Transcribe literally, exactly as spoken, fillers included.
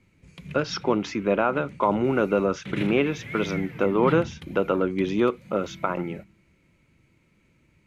És considerada com una de les primeres presentadores de televisió a Espanya.